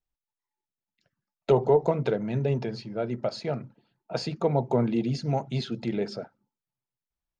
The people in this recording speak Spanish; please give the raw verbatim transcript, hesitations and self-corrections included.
Tocó con tremenda intensidad y pasión, así como con lirismo y sutileza.